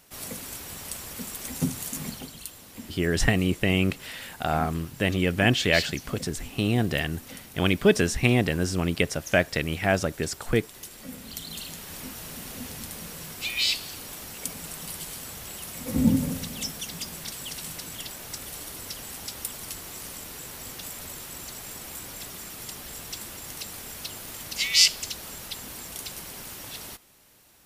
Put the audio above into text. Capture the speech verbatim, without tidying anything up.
hears anything. Um, then he eventually actually puts his hand in. And when he puts his hand in, this is when he gets affected. And he has like this quick...